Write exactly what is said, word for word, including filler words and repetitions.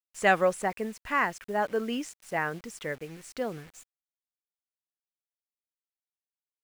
Several seconds passed without the least sound disturbing the stillness.